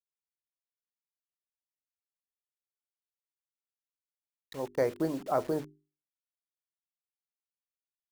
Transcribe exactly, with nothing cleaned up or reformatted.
Ok, quindi, ah, quindi